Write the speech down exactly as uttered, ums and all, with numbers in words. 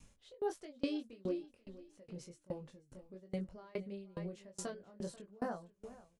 She must indeed be weak, said Missus Thornton, with an implied meaning which her son understood well.